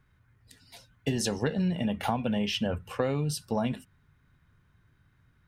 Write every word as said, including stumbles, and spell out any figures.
It is written in a combination of prose, blank